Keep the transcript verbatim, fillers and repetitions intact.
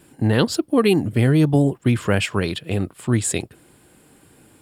now supporting variable refresh rate and FreeSync.